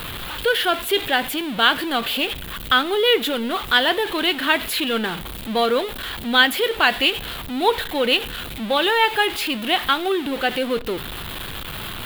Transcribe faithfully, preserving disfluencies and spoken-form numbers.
তো সবচেয়ে প্রাচীন বাঘ নখে আঙুলের জন্য আলাদা করে ঘাট ছিল না, বরং মাঝের পাতে মুঠ করে বলয়াকার ছিদ্রে আঙুল ঢোকাতে হতো।